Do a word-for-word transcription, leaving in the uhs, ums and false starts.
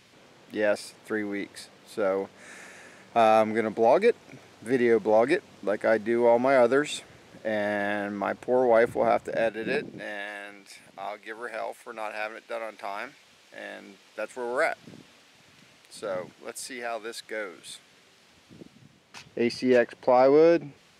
Yes, three weeks. So uh, I'm gonna blog it, video blog it like I do all my others, and my poor wife will have to edit it, and I'll give her hell for not having it done on time, and that's where we're at. So let's see how this goes. A C X plywood,